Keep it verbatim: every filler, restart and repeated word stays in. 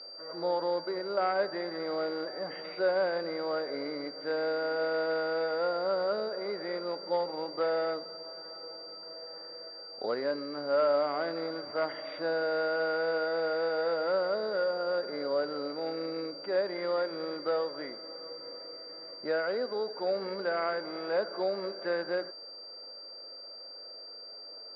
يأمر بالعدل والإحسان وإيتاء ذي القربى وينهى عن الفحشاء والمنكر والبغي يعظكم لعلكم تذكرون.